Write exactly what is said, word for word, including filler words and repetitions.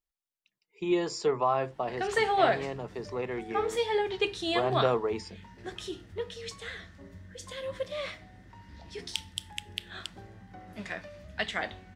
He is survived by his Come companion of his later years, Come say hello to the camera. Brenda Rayson. Looky, looky, who's that? Who's that over there? Yuki. Okay, I tried.